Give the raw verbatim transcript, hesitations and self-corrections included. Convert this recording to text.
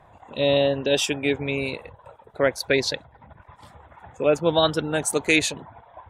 and that should give me correct spacing. So let's move on to the next location.